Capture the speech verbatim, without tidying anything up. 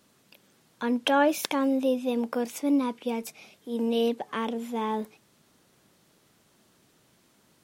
Ond does ganddi ddim gwrthwynebiad i neb arddel.